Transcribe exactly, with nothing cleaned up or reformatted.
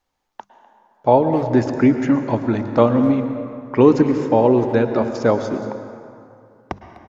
Paulus' description of Leutonomy closely follows that of Celsus.